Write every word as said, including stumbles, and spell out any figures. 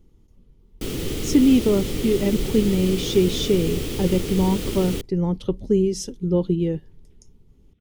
Ce livre fut imprimé chez Chez avec l'encre de l'entreprise Lorieux.